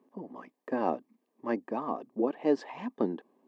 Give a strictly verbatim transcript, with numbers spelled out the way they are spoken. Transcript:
Oh my God, my God, what has happened?